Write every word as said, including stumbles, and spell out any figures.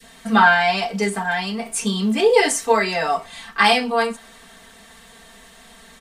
my design team videos for you. I am going